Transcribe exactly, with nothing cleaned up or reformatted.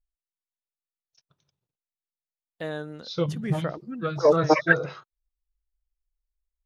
And so to be fair, let's, let's, let's,